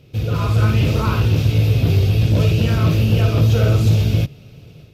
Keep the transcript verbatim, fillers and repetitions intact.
Lass an den Brand.